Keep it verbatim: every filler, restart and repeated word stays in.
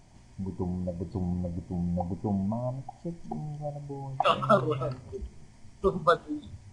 Gutom na gutom na gutom na gutom. Mga nakusip, mga nabuhay. Tumbad